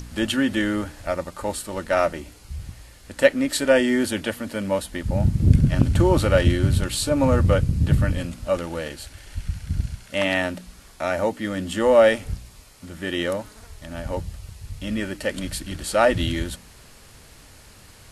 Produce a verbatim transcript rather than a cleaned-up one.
didgeridoo out of a coastal agave. The techniques that I use are different than most people, and the tools that I use are similar but different in other ways. And I hope you enjoy the video, and I hope any of the techniques that you decide to use